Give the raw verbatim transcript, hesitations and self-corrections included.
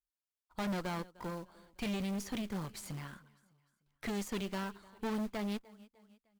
언어가 없고 들리는 소리도 없으나 그 소리가 온 땅에